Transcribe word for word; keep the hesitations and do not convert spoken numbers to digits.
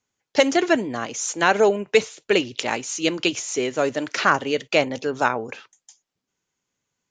Penderfynais na rown byth bleidlais i ymgeisydd oedd yn caru'r genedl fawr.